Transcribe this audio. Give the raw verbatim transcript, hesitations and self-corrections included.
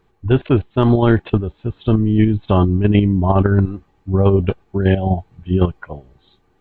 This is similar to the system used on many modern road rail vehicles.